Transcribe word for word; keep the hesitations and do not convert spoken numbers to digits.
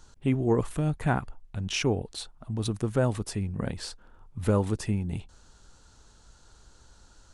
He wore a fur cap and shorts and was of the velveteen race, Velveteeni.